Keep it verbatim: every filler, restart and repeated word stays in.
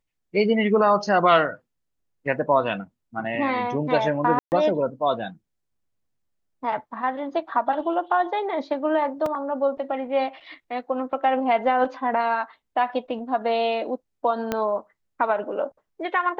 এই জিনিসগুলো হচ্ছে আবার ইয়াতে পাওয়া যায় না, মানে হ্যাঁ ঝুম হ্যাঁ, চাষের মধ্যে যেগুলো আছে পাহাড়ের, ওগুলোতে পাওয়া যায় না। হ্যাঁ পাহাড়ের যে খাবারগুলো পাওয়া যায় না সেগুলো একদম আমরা বলতে পারি যে আহ, কোনো প্রকার ভেজাল ছাড়া প্রাকৃতিক ভাবে উৎপন্ন খাবারগুলো, যেটা আমার